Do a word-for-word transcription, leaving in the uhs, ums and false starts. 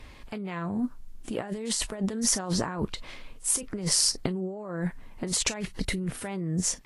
And now the others spread themselves out, sickness and war and strife between friends.